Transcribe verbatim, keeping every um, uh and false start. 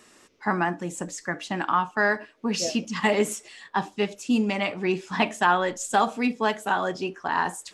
her monthly subscription offer where yeah. she does a fifteen minute reflexology, self-reflexology class